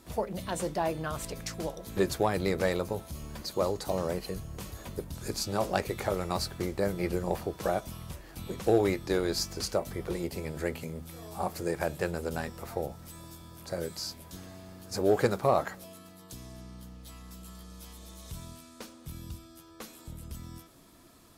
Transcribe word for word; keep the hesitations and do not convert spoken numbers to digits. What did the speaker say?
important as a diagnostic tool. It's widely available, it's well tolerated. It's not like a colonoscopy, you don't need an awful prep. We, all we do is to stop people eating and drinking after they've had dinner the night before. So it's, it's a walk in the park.